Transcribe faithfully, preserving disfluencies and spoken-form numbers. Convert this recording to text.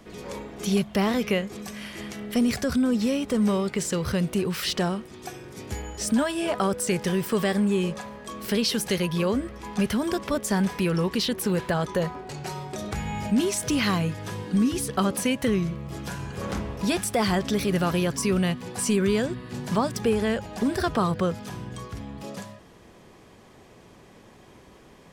Die Berge. Wenn ich doch nur jeden Morgen so könnte aufstehen. Das neue A C drei von Vernier. Frisch aus der Region, mit hundert Prozent biologischen Zutaten. «Mies Zuhause», «Mies A C drei». Jetzt erhältlich in den Variationen Cereal, Waldbeere und Rhabarber.